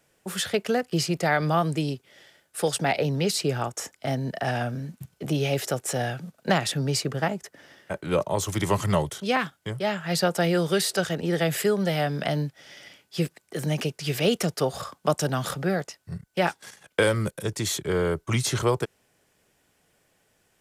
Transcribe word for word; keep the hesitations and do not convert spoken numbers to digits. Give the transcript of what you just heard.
Verschrikkelijk. Je ziet daar een man die volgens mij één missie had. En um, die heeft dat, uh, nou, zijn missie bereikt. Ja, alsof hij ervan genoot. Ja, ja? ja, hij zat daar heel rustig en iedereen filmde hem. En je, dan denk ik, je weet dat toch, wat er dan gebeurt. Hm. Ja. Um, het is uh, politiegeweld.